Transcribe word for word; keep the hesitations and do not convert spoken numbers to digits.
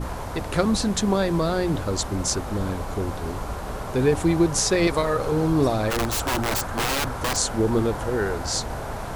It comes into my mind, husband, said Niall coldly, that if we would save our own lives, we must rob this woman of hers.